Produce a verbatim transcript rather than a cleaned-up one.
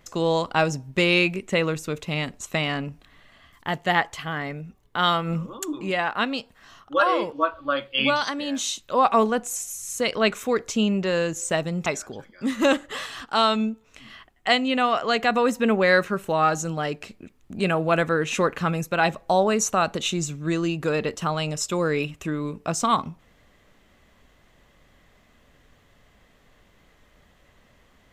school. I was a big Taylor Swift fan at that time. Um, yeah, I mean, what, oh, age, what like age? Well, I mean, sh- oh, oh, let's say like fourteen to seven, high school. um, and you know, like I've always been aware of her flaws and like, you know, whatever shortcomings, but I've always thought that she's really good at telling a story through a song.